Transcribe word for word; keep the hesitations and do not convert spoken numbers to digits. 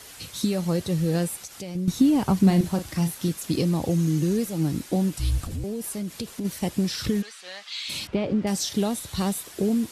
hier heute hörst. Denn hier auf meinem Podcast geht es wie immer um Lösungen, um den großen, dicken, fetten Schlüssel, der in das Schloss passt, um